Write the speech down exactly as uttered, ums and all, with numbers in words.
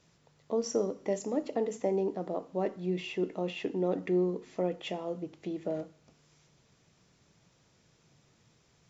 Also, there's much understanding about what you should or should not do for a child with fever.